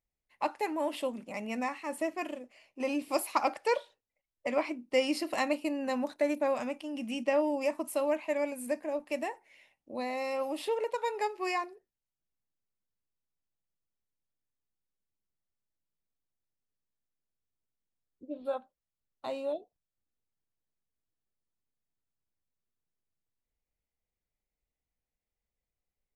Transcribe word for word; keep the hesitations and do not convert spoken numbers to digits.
اكتر ما هو شغل، يعني انا هسافر للفسحة اكتر. الواحد يشوف اماكن مختلفة واماكن جديدة وياخد صور حلوة للذكرى وكده. و... والشغل طبعا جنبه يعني. بالظبط. ايوه.